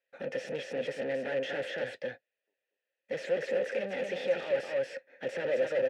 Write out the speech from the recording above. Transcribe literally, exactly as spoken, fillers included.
und es nicht mehr bis in den Weinschaftschaftete. Es wirkt, als käme er sich hier aus, als habe er dasselbe